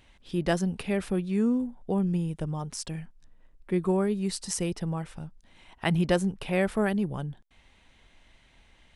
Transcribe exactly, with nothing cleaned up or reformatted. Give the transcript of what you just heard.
"He doesn't care for you or me, the monster," Grigori used to say to Marfa, "and he doesn't care for anyone."